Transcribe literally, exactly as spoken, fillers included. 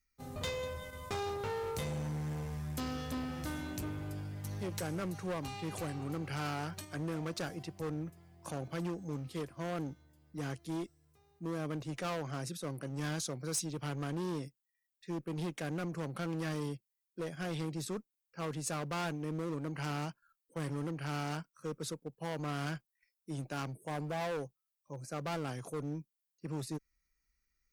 เหตุการณ์น้ำท่วมที่แขวงหนูน้ำทาอันเนื่องมาจากอิทธิพลของพายุหมุนเขตฮ้อนยากิเมื่อวันที่เก้าถึงสิบสองกันยายนสองพันยี่สิบสี่ที่ผ่านมานี้ถือเป็นเหตุการณ์น้ำท่วมครั้งใหญ่และร้ายแรงที่สุดเท่าที่ชาวบ้านในเมืองหนูน้ำทาแขวงหนูน้ำทาเคยประสบพบพ่อมาอิงตามความเว้าของชาวบ้านหลายคนที่ผู้